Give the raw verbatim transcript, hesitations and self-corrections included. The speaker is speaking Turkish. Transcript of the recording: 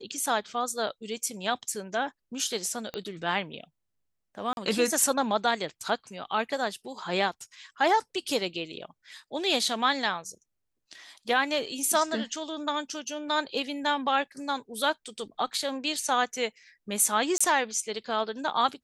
iki saat fazla üretim yaptığında müşteri sana ödül vermiyor. Tamam mı? Evet. Kimse sana madalya takmıyor. Arkadaş, bu hayat. Hayat bir kere geliyor. Onu yaşaman lazım. Yani insanları işte. çoluğundan, çocuğundan, evinden, barkından uzak tutup akşam bir saati mesai servisleri kaldığında abi